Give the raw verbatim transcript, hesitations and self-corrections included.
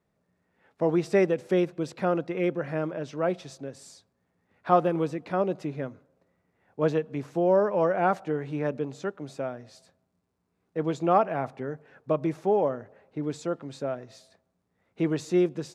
For we say that faith was counted to Abraham as righteousness. How then was it counted to him? Was it before or after he had been circumcised? It was not after, but before he was circumcised. He received the